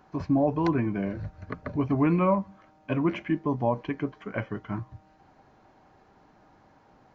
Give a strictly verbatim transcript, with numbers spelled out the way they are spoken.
a small building there, with a window at which people bought tickets to Africa.